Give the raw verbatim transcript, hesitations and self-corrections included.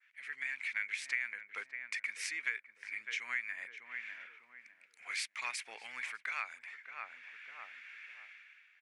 Every man can understand it, but to conceive it and enjoin it was possible only for God.